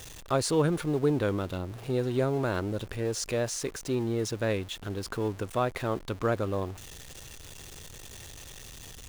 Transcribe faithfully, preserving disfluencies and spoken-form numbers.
"I saw him from the window, madame. He is a young man that appears scarce sixteen years of age, and is called the Viscount de Bragelonne."